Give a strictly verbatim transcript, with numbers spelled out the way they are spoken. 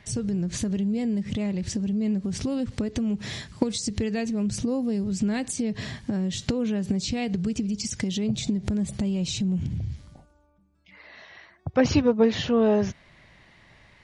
особенно в современных реалиях, в современных условиях. Поэтому хочется передать вам слово и узнать, что же означает быть ведической женщиной по-настоящему. Спасибо большое